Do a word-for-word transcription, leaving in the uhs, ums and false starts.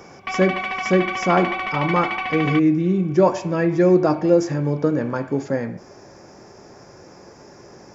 Syed Ahmad Al Hadi George Nigel Douglas Hamilton and Michael Fam